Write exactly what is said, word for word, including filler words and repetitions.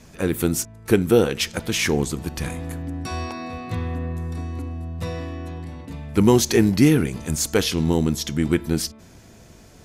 Elephants converge at the shores of the tank. The most endearing and special moments to be witnessed